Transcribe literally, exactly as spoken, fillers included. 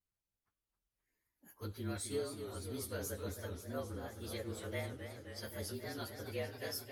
A continuació, als bisbes de Constantinoble i Jerusalem s'afegiren els patriarques